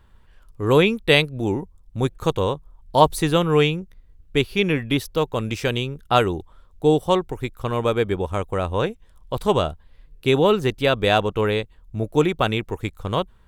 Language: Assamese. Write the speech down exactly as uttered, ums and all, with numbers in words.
ৰয়িং টেংকবোৰ মুখ্যতঃ অফ-চিজন ৰয়িং, পেশী-নিৰ্দিষ্ট কণ্ডিশ্যনিং আৰু কৌশল প্ৰশিক্ষণৰ বাবে ব্যৱহাৰ কৰা হয় অথবা কেৱল যেতিয়া বেয়া বতৰে মুকলি পানীৰ প্ৰশিক্ষণত